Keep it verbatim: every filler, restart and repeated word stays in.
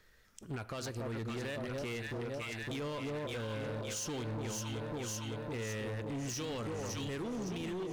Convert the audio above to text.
Una cosa che voglio dire è che, che io, io sogno eh, un giorno per un minuto